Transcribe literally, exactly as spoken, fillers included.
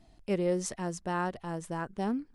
It is as bad as that, then?